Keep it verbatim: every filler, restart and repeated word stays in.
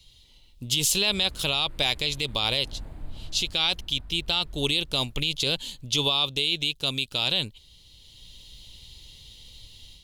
जिसलै में खराब पैकेज दे बारे च शिकायत कीती तां कूरियर कंपनी च जवाबदेही दी कमी कारण